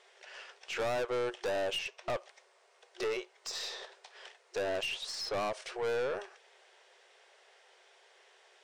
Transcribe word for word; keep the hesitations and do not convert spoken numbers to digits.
driver dash update dash software